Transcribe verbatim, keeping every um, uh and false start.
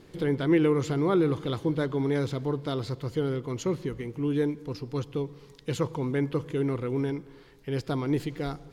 treinta mil euros anuales los que la Junta de Comunidades aporta a las actuaciones del consorcio, que incluyen, por supuesto, esos conventos que hoy nos reúnen en esta magnífica